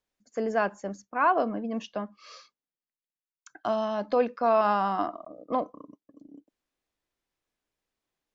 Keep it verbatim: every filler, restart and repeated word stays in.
специализациям справа, мы видим, что только, ну,